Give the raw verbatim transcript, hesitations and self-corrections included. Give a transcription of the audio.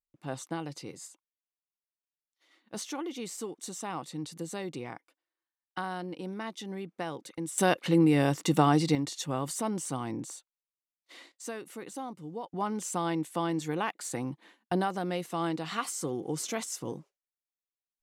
personalities. Astrology sorts us out into the zodiac, an imaginary belt encircling the Earth divided into twelve sun signs. So, for example, what one sign finds relaxing, another may find a hassle or stressful.